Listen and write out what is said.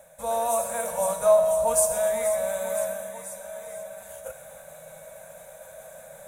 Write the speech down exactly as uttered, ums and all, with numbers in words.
خدا حسینه